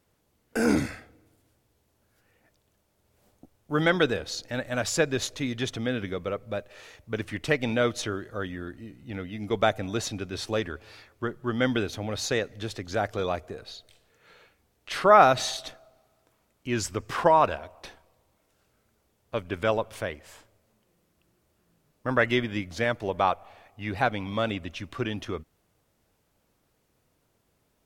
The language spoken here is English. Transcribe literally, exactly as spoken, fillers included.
Remember this, and, and I said this to you just a minute ago, but but but if you're taking notes or, or you're, you know, you can go back and listen to this later. Re- remember this. I want to say it just exactly like this. Trust is the product of developed faith. Remember, I gave you the example about you having money that you put into a